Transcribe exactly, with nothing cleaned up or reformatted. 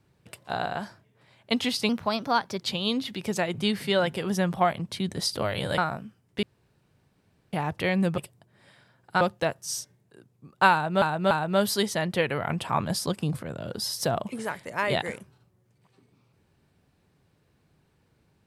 uh, interesting point plot to change, because I do feel like it was important to the story. Like, um, big chapter in the book, uh, book that's uh, mo- uh, mo- uh, mostly centered around Thomas looking for those. So exactly, I yeah. agree.